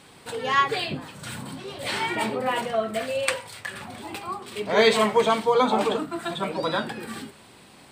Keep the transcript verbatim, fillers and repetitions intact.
Ayan. Sampurado, dali. Eh, sampu-sampu lang. Sampu, sampu ka dyan.